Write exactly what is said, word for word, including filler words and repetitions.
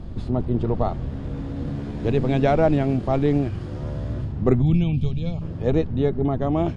semakin celupa. Jadi pengajaran yang paling berguna untuk dia, heret dia ke mahkamah,